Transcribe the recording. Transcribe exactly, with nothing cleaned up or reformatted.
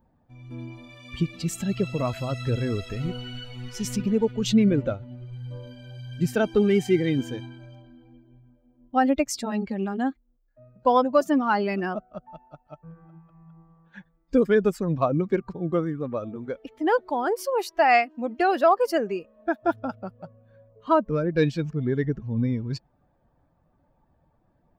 भी जिस तरह के खुराफात कर रहे होते हैं उसे सीखने को कुछ नहीं मिलता, जिस तरह तुम नहीं सीख रही इनसे। पॉलिटिक्स ज्वाइन कर लो ना, कौम को संभाल लेना। तो मैं तो संभाल लूं, फिर कौम को भी संभाल लूंगा। इतना कौन सोचता है, बुढ़े हो जाओगे जल्दी। हाँ, तुम्हारी टेंशन को ले लेके तो होना ही है मुझे।